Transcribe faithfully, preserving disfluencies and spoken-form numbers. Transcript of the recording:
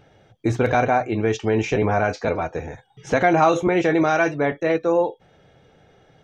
इस प्रकार का इन्वेस्टमेंट शनि महाराज करवाते हैं। सेकंड हाउस में शनि महाराज बैठते हैं तो